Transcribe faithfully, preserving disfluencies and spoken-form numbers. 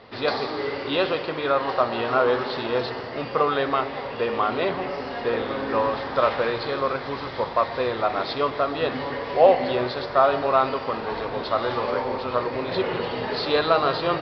Y eso hay que mirarlo también a ver si es un problema de manejo de la transferencia de los recursos por parte de la nación también, o quién se está demorando con desembolsarle los recursos a los municipios. Si es la nación,